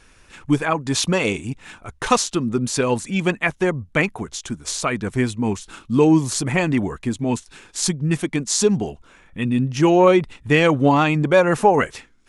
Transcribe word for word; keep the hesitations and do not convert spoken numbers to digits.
Without dismay, accustomed themselves even at their banquets to the sight of his most loathsome handiwork, his most significant symbol, and enjoyed their wine the better for it.